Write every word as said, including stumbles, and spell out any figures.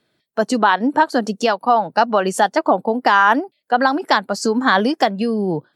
ปัจจุบันภาคส่วนที่เกี่ยวข้องกับบริษัทเจ้าของโครงการกำลังมีการประชุมหารือกันอยู่